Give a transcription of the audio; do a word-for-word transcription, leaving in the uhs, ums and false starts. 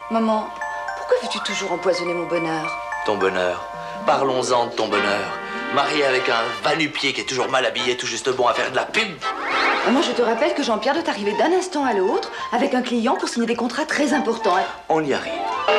Maman, pourquoi veux-tu toujours empoisonner mon bonheur? Ton bonheur. Parlons-en de ton bonheur. Marié avec un va-nu-pied qui est toujours mal habillé, tout juste bon à faire de la pub. Maman, je te rappelle que Jean-Pierre doit arriver d'un instant à l'autre avec un client pour signer des contrats très importants. On y arrive.